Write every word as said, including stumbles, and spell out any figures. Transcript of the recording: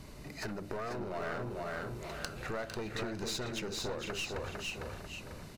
and the brown wire directly to the sensor ports.